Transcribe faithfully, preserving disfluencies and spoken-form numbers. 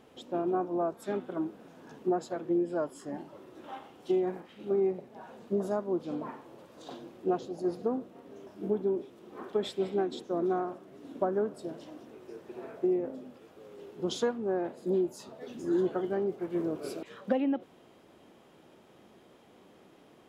что она была центром нашей организации. И мы не забудем нашу звезду, будем точно знать, что она в полете, и душевная нить никогда не прервется. Галина